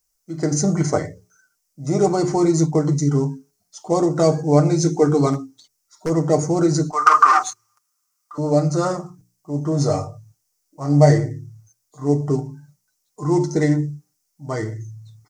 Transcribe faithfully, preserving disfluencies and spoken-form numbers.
You can simplify. zero by four is equal to zero. Square root of one is equal to one. Square root of four is equal to two. two ones are, two twos are. one by root two. Root three by